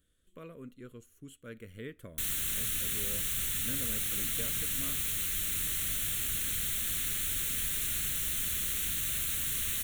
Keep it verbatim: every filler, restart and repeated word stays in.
Fußballer und ihre Fußballgehälter. Das heißt also, ne, wenn man jetzt bei den Querschnitt macht,